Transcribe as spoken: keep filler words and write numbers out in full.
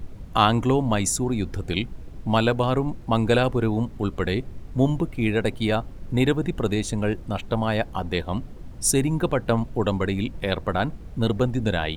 ആംഗ്ലോ-മൈസൂർ യുദ്ധത്തിൽ മലബാറും മംഗലാപുരവും ഉൾപ്പെടെ മുമ്പ് കീഴടക്കിയ നിരവധി പ്രദേശങ്ങൾ നഷ്ടമായ അദ്ദേഹം സെരിംഗപട്ടം ഉടമ്പടിയിൽ ഏർപ്പെടാൻ നിർബന്ധിതനായി.